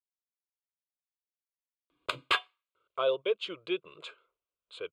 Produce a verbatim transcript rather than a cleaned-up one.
"I'll bet you didn't," said